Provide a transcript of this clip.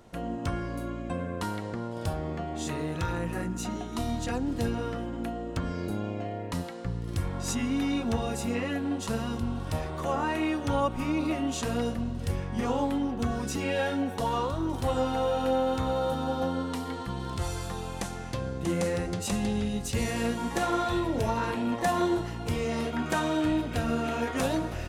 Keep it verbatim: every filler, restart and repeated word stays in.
谁来燃起一盏灯，熄我前程，快我平生，永不见黄昏。点起千灯万灯，点灯的人